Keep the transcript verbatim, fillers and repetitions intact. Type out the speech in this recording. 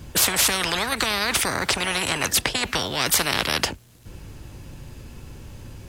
So showed little regard for our community and its people, Watson added.